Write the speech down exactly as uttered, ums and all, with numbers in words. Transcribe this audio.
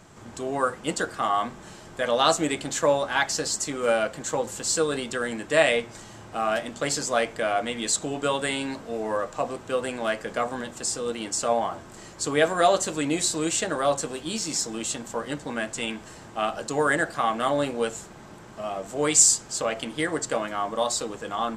door intercom that allows me to control access to a controlled facility during the day uh, in places like uh, maybe a school building or a public building like a government facility and so on. So we have a relatively new solution, a relatively easy solution for implementing uh, a door intercom, not only with uh, voice so I can hear what's going on, but also with an on